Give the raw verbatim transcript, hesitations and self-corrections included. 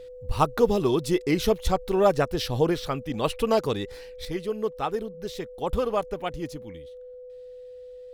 ভাগ্য ভালো যে এইসব ছাত্ররা যাতে শহরের শান্তি নষ্ট না করে সেই জন্য তাদের উদ্দেশ্যে কঠোর বার্তা পাঠিয়েছে পুলিশ।